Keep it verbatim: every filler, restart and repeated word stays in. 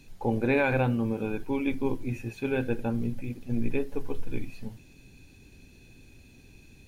Congrega gran número de público y se suele retransmitir en directo por televisión.